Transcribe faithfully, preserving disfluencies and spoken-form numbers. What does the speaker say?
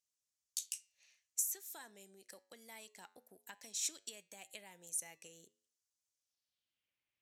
Siffa mai miƙaƙƙun layuka uku akan shuɗiyar da'ira mai zagaye.